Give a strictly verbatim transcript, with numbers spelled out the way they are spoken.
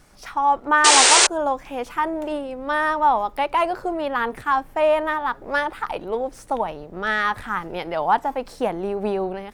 ชอบมากแล้วก็คือโลเคชั่นดีมากแบบว่าใกล้ๆก็คือมีร้านคาเฟ่น่ารักมากถ่ายรูปสวยมากค่ะเนี่ยเดี๋ยวว่าจะไปเขียนรีวิวนะคะ